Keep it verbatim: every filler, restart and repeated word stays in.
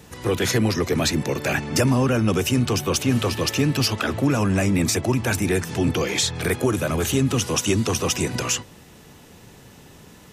Protegemos lo que más importa. Llama ahora al novecientos, doscientos, doscientos o calcula online en securitas direct punto es. Recuerda novecientos, doscientos, doscientos.